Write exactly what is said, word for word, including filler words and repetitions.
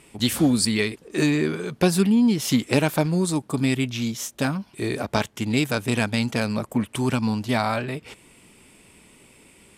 diffusi. Eh, Pasolini sì, era famoso come regista, eh, apparteneva veramente a una cultura mondiale.